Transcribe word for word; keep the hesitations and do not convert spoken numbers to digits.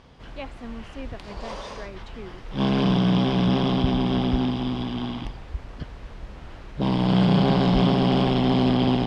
Yes, and we'll see that they don't stray too.